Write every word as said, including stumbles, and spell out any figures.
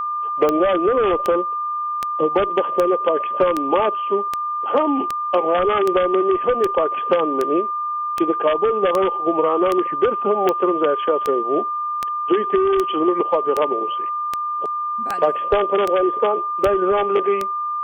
بنګال نه وصل او بدبختانه پاکستان مات شو. هم افغانان دا مني هم پاکستان مني چې د کابل دغه حکمرانانو چې بیرته هم محترم ظاهر شاه صاحب وو دوی ته چې زموږ له خوا پیغام اوسي. پاکستان پر افغانستان دا الزام لګي